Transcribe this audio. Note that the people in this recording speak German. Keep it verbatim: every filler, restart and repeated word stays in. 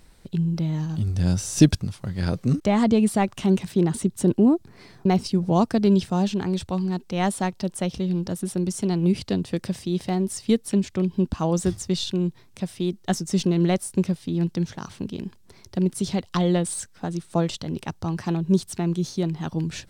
in der, in der siebten Folge hatten. Der hat ja gesagt, kein Kaffee nach siebzehn Uhr. Matthew Walker, den ich vorher schon angesprochen habe, der sagt tatsächlich, und das ist ein bisschen ernüchternd für Kaffeefans, vierzehn Stunden Pause zwischen Kaffee, also zwischen dem letzten Kaffee und dem Schlafengehen, damit sich halt alles quasi vollständig abbauen kann und nichts mehr im Gehirn herumschwirrt.